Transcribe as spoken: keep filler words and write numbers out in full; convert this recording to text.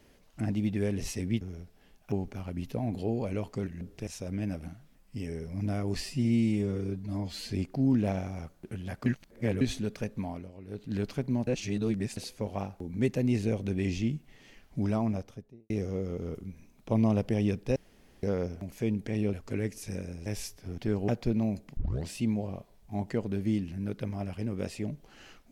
individuel, c'est huit euros par habitant en gros, alors que le test s'amène à vingt. Et euh, on a aussi euh, dans ces coûts la, la culture plus le traitement. Alors le, le traitement d'H deux O I S fera au méthaniseur de Bégy, où là on a traité euh, pendant la période test. Euh, on fait une période de collecte test d'euros. Maintenant pour six mois en cœur de ville, notamment à la rénovation,